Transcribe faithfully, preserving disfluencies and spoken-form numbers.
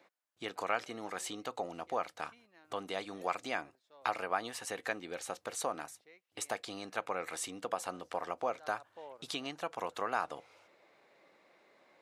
y el corral tiene un recinto con una puerta, donde hay un guardián. Al rebaño se acercan diversas personas. Está quien entra por el recinto pasando por la puerta y quien entra por otro lado.